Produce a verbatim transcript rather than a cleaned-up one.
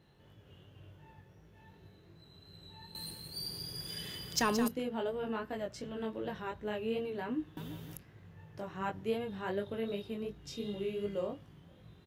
চামচ দিয়ে ভালোভাবে মাখা যাচ্ছিল না বলে হাত লাগিয়ে নিলাম। তো হাত দিয়ে আমি ভালো করে মেখে নিচ্ছি মুড়িগুলো।